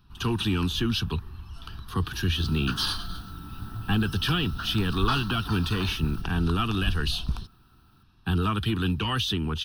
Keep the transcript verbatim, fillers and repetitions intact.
totally unsuitable for Patricia's needs. And at the time, she had a lot of documentation and a lot of letters and a lot of people endorsing what